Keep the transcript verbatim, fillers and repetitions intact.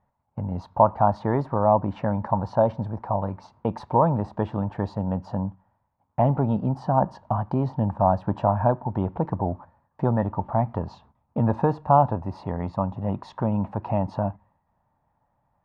In this podcast series, where I'll be sharing conversations with colleagues exploring their special interests in medicine and bringing insights, ideas and advice which I hope will be applicable for your medical practice. In the first part of this series on genetic screening for cancer,